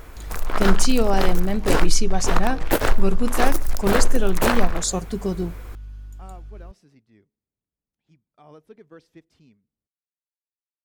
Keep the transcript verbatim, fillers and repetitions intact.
Tentsioaren menpe bizi bazara, gorputzak kolesterol gehiago sortuko du. Uh, what else does he do? He, uh, let's look at verse fifteen.